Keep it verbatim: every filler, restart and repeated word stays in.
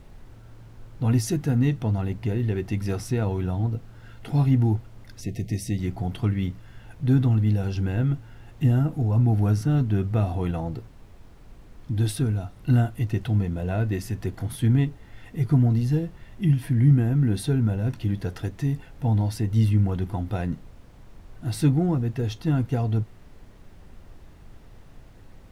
Dans les sept années pendant lesquelles il avait exercé à Hollande, trois ribauds s'étaient essayés contre lui, deux dans le village même et un au hameau voisin de Bas-Hollande. De ceux-là, l'un était tombé malade et s'était consumé, et comme on disait, il fut lui-même le seul malade qu'il eut à traiter pendant ses dix-huit mois de campagne. Un second avait acheté un quart de